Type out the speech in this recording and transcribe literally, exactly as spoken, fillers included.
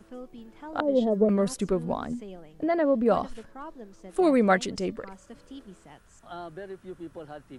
I will have one more stoop of wine, and then I will be off, before we march at daybreak. Uh, very few people had T V.